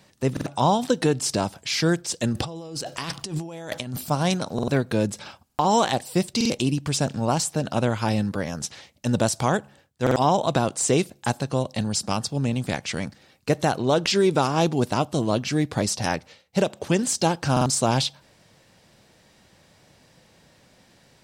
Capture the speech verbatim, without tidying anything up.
They've got all the good stuff, shirts and polos, activewear, and fine leather goods, all at fifty to eighty percent less than other high-end brands. And the best part? They're all about safe, ethical, and responsible manufacturing. Get that luxury vibe without the luxury price tag. Hit up quince.com slash